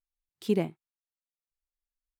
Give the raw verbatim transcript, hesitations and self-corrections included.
きれい。